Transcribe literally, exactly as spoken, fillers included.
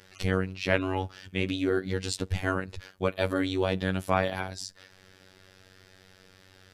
care in general. Maybe you're you're just a parent, whatever you identify as.